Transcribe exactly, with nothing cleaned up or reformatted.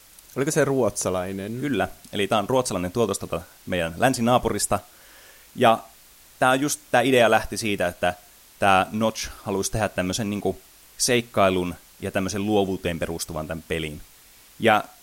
Oliko se ruotsalainen? Kyllä, eli tämä on ruotsalainen tuotos tota meidän länsinaapurista. Ja tämä, just, tämä idea lähti siitä, että tämä Notch halusi tehdä tämmöisen niin kuin seikkailun ja tämmöisen luovuuteen perustuvan tämän pelin. Ja